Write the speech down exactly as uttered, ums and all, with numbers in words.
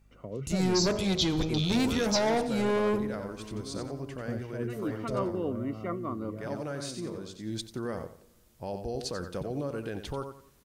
Do you, what do you do when you leave your home? You eight hours to assemble the triangulated frame tower. Galvanized steel is used throughout. All bolts are double nutted and torqued